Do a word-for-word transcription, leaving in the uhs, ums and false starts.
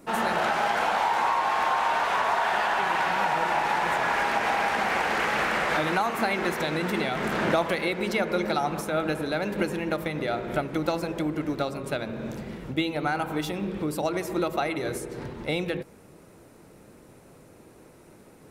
A renowned scientist and engineer, Doctor A P J Abdul Kalam served as the eleventh President of India from two thousand two to two thousand seven. Being a man of vision who is always full of ideas, aimed at